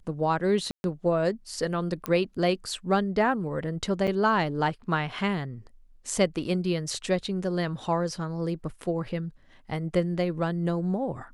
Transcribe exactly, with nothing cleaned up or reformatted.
The waters in the woods and on the great lakes run downward until they lie like my hand," said the Indian, stretching the limb horizontally before him, "and then they run no more."